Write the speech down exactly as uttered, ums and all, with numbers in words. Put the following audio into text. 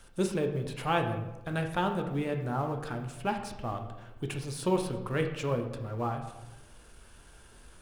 This led me to try them, and I found that we had now a kind of flax plant, which was a source of great joy to my wife.